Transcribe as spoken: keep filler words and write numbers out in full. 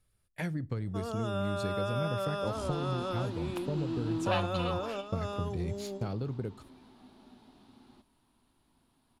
Everybody with new music. As a matter of fact, a whole new album from a bird's eye view by Cordae. Now, a little bit of